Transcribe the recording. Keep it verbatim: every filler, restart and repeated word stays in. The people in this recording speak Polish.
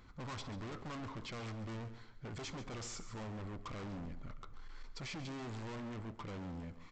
No właśnie, bo jak mamy chociażby, weźmy teraz wojnę w Ukrainie, tak? Co się dzieje w wojnie w Ukrainie?